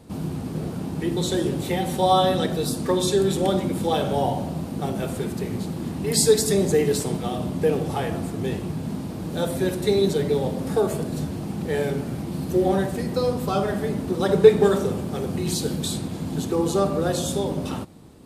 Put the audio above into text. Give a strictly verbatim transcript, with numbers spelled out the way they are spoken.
People say you can't fly, like this Pro Series one, you can fly them all on F fifteens. E sixteens, they just don't go, they don't high enough for me. F fifteens, they go up perfect. And four hundred feet though, five hundred feet, like a Big Bertha on a B six. Just goes up nice and slow and pop.